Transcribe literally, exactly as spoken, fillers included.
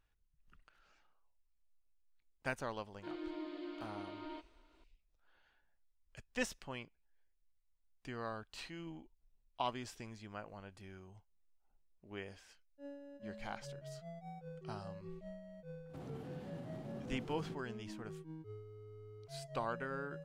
That's our leveling up. Um, at this point, there are two obvious things you might want to do with your casters. Um, they both were in the sort of starter